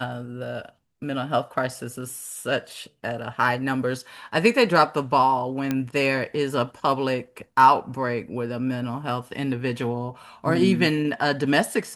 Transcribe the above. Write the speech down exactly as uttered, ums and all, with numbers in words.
uh, the mental health crisis is such at a high numbers. I think they drop the ball when there is a public outbreak with a mental health individual or Mm. even a domestic